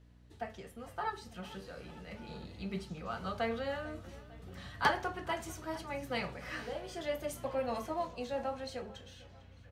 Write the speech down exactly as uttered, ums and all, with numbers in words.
Tak jest, no staram się troszczyć o innych i, i być miła, no także... Ale to pytajcie, słuchajcie moich znajomych. Wydaje mi się, że jesteś spokojną osobą i że dobrze się uczysz.